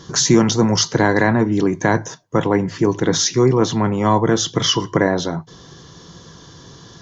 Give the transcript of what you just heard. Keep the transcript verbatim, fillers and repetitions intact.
accions demostrà gran habilitat per a la infiltració i les maniobres per sorpresa.